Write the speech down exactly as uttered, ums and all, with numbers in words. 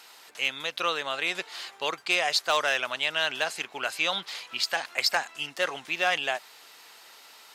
en Metro de Madrid, porque a esta hora de la mañana la circulación está, está interrumpida en la